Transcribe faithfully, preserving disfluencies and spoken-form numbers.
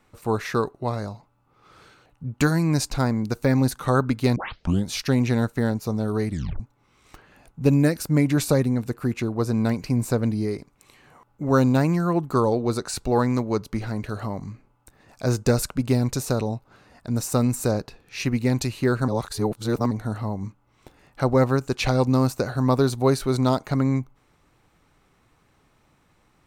for a short while. During this time, the family's car began to experience strange interference on their radio. The next major sighting of the creature was in nineteen seventy-eight, where a nine-year-old girl was exploring the woods behind her home. As dusk began to settle and the sun set, she began to hear her thumbing her home. However, the child noticed that her mother's voice was not coming